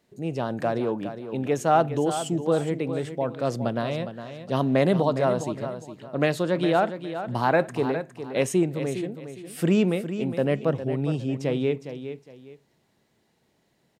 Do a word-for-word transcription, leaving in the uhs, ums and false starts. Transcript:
इतनी जानकारी होगी। इनके साथ दो सुपर हिट इंग्लिश पॉडकास्ट बनाए हैं जहां मैंने बहुत ज्यादा सीखा और मैंने सोचा कि यार भारत के लिए ऐसी इंफॉर्मेशन फ्री में इंटरनेट पर होनी ही चाहिए।